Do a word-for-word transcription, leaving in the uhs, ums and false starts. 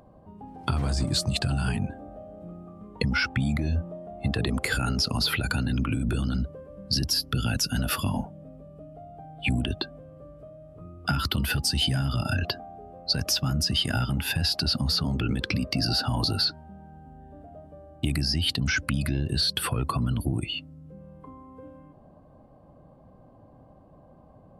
Aber sie ist nicht allein. Im Spiegel, hinter dem Kranz aus flackernden Glühbirnen, sitzt bereits eine Frau. Judith, achtundvierzig Jahre alt, seit zwanzig Jahren festes Ensemblemitglied dieses Hauses. Ihr Gesicht im Spiegel ist vollkommen ruhig.